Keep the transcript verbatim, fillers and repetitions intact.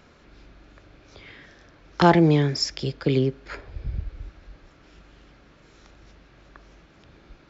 армянский клип